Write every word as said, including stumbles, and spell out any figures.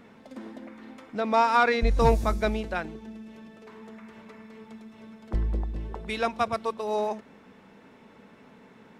na maaari nitong paggamitan bilang papatotoo